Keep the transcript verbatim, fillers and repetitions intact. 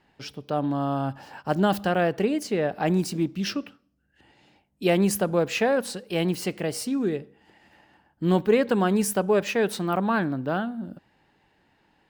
что там э, одна, вторая, третья, они тебе пишут, и они с тобой общаются, и они все красивые, но при этом они с тобой общаются нормально, да?